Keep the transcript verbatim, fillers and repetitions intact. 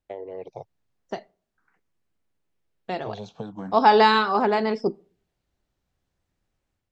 la verdad. Sí, pero bueno. Entonces, pues bueno. Ojalá, ojalá en el futuro.